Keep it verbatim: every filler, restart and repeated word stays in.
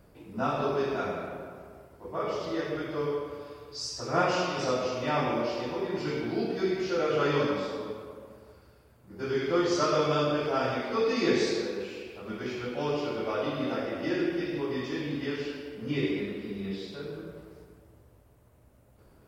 Na to pytanie. Popatrzcie, jakby to strasznie zabrzmiało, już nie powiem, że głupio i przerażająco. Gdyby ktoś zadał nam pytanie, kto Ty jesteś? A my byśmy oczy wywalili takie wielkie i powiedzieli, wiesz, nie wiem, kim jestem.